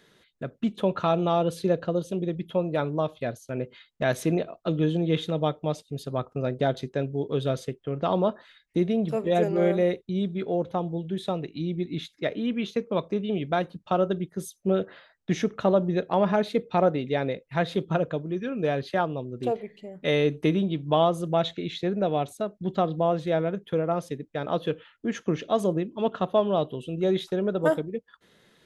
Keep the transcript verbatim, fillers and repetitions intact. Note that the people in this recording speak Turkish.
Ya bir ton karın ağrısıyla kalırsın, bir de bir ton yani laf yersin. Hani yani senin gözünün yaşına bakmaz kimse baktığın zaman gerçekten bu özel sektörde, ama dediğin gibi Tabii eğer canım. böyle iyi bir ortam bulduysan da iyi bir iş, ya iyi bir işletme, bak dediğim gibi belki parada bir kısmı düşük kalabilir ama her şey para değil. Yani her şey para kabul ediyorum da, yani şey anlamda değil. Tabii ki. Ee, dediğin gibi bazı başka işlerin de varsa bu tarz bazı yerlerde tolerans edip, yani atıyorum üç kuruş az alayım ama kafam rahat olsun. Diğer işlerime de Heh, bakabilirim.